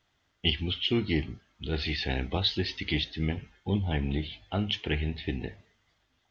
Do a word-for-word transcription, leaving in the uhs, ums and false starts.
Ich muss zugeben, dass ich seine basslastige Stimme unheimlich ansprechend finde.